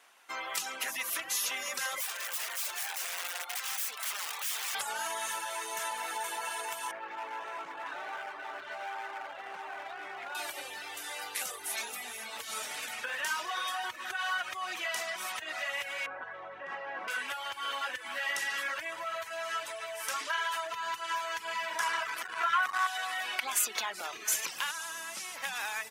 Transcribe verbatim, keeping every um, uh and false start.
Classic albums.